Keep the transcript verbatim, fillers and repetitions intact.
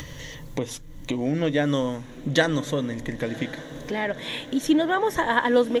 pues que uno ya no, ya no son el que califica. Claro, y si nos vamos a, a los